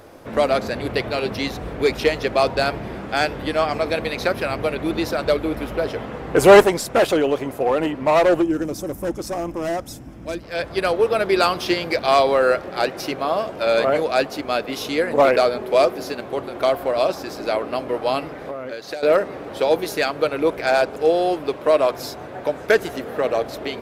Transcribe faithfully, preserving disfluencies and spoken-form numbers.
Products and new technologies, we exchange about them, and you know, I'm not going to be an exception. I'm going to do this, and I'll do it with pleasure. Is there anything special you're looking for? Any model that you're going to sort of focus on, perhaps? Well, uh, you know, we're going to be launching our Altima, uh, right. new Altima this year in right. two thousand twelve. This is an important car for us. This is our number one right. uh, seller. So obviously, I'm going to look at all the products, competitive products being